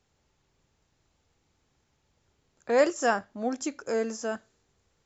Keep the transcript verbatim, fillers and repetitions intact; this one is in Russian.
эльза мультик эльза